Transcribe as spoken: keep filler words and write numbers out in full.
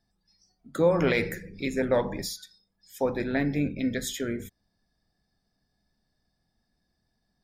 Gorelick is a lobbyist for the lending industry reform.